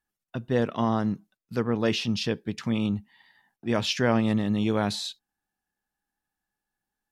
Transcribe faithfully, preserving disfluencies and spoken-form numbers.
a bit on the relationship between the Australian and the U S